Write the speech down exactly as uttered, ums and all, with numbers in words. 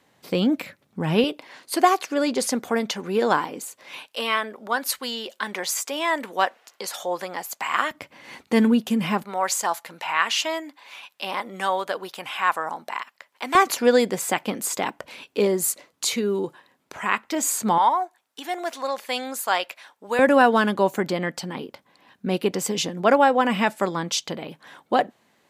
think, right? So that's really just important to realize. And once we understand what is holding us back, then we can have more self-compassion and know that we can have our own back. And that's really the second step, is to practice small, even with little things like, where do I want to go for dinner tonight? Make a decision. What do I want to have for lunch today? What